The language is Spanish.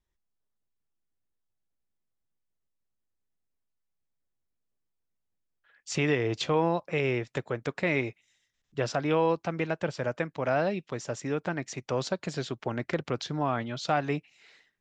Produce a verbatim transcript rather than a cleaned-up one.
Sí, de hecho, eh, te cuento que ya salió también la tercera temporada y pues ha sido tan exitosa que se supone que el próximo año sale